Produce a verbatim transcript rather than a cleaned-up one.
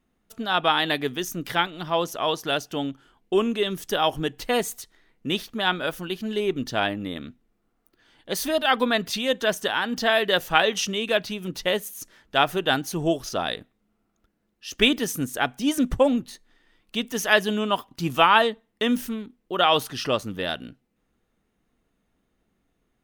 aber einer gewissen Krankenhausauslastung Ungeimpfte auch mit Test nicht mehr am öffentlichen Leben teilnehmen. Es wird argumentiert, dass der Anteil der falsch negativen Tests dafür dann zu hoch sei. Spätestens ab diesem Punkt gibt es also nur noch die Wahl, impfen oder ausgeschlossen werden.